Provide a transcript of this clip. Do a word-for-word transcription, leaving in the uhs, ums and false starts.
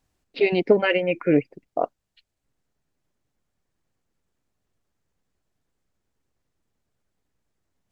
急に隣に来る人とか。